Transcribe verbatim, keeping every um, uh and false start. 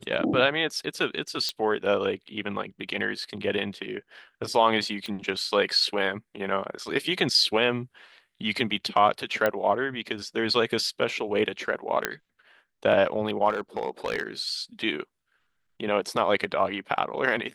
Yeah, but I mean it's it's a it's a sport that like even like beginners can get into as long as you can just like swim, you know. As- If you can swim, you can be taught to tread water because there's like a special way to tread water that only water polo players do. You know, it's not like a doggy paddle or anything.